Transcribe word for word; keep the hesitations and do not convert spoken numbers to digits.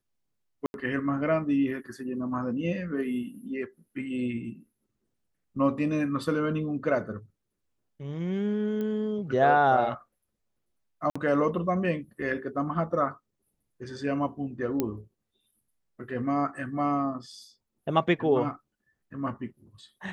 porque es el más grande y es el que se llena más de nieve y, y, es- y no tiene, no se le ve ningún cráter. Mm, Está- ya. está- aunque el otro también, que es el que está más atrás, ese se llama puntiagudo, porque es más, es más, Es más es picudo. más, es más picudo.